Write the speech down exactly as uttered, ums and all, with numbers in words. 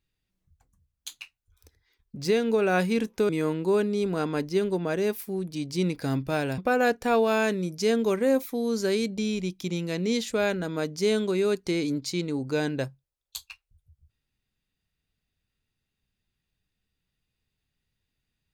Jengo la Hilton miongoni mwa majengo marefu jijini Kampala. Kampala Tower ni jengo refu zaidi likilinganishwa na majengo yote nchini Uganda.